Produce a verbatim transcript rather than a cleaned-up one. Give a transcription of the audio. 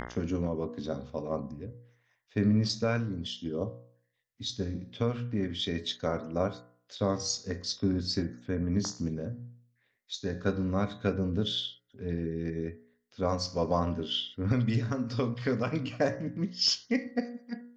çocuğuma bakacağım falan diye. Feministler linçliyor. İşte TERF diye bir şey çıkardılar. Trans Exclusive Feminist mi ne? İşte kadınlar kadındır, eee, trans babandır. Bir anda okuyordan gelmiş.